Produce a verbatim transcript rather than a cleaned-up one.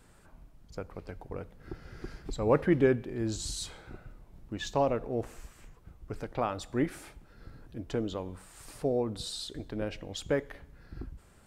That's what they call it. So what we did is we started off with the client's brief in terms of Ford's international spec,